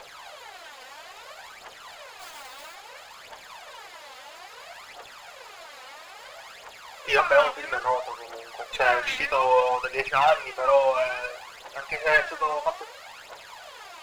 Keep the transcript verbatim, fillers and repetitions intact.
Sì, vabbè, è un film noto comunque, cioè è uscito da dieci anni, però è... anche se è stato fatto